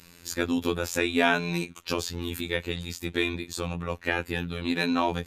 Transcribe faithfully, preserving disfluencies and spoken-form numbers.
scaduto da sei anni, ciò significa che gli stipendi sono bloccati al duemilanove.